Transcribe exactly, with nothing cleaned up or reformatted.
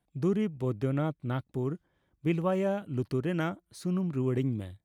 ᱫᱩᱨᱤᱵᱽ ᱵᱚᱭᱫᱚᱱᱟᱛᱷ ᱱᱟᱜᱯᱩᱨ ᱵᱤᱞᱣᱭᱟ ᱞᱩᱛᱩᱨ ᱨᱮᱱᱟᱜ ᱥᱩᱱᱩᱢ ᱨᱩᱣᱟᱹᱲᱟᱧ ᱢᱮ ᱾